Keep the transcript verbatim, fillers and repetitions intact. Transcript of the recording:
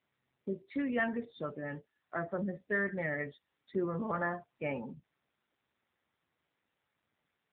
His two youngest children are from his third marriage to Ramona Gaines.